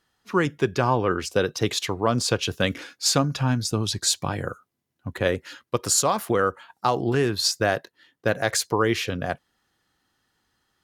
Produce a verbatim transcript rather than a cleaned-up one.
Rate the dollars that it takes to run such a thing. Sometimes those expire. Okay. But the software outlives that, that expiration at